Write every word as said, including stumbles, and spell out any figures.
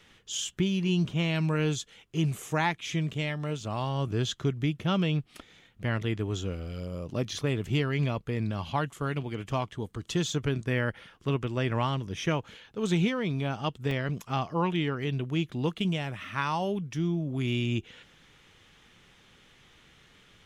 speeding cameras, infraction cameras. Oh, this could be coming. Apparently, there was a legislative hearing up in uh, Hartford, and we're going to talk to a participant there a little bit later on in the show. There was a hearing uh, up there uh, earlier in the week looking at how do we